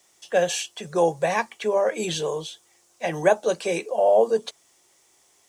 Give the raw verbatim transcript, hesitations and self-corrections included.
ask us to go back to our easels and replicate all the